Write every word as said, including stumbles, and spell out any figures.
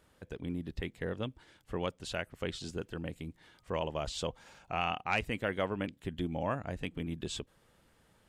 that we need to take care of them for what the sacrifices that they're making for all of us. So uh, I think our government could do more. I think we need to support